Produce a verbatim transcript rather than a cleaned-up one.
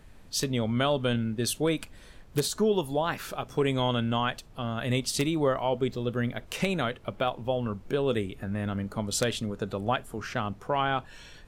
Sydney or Melbourne this week, the School of Life are putting on a night uh, in each city where I'll be delivering a keynote about vulnerability. And then I'm in conversation with the delightful Sian Pryor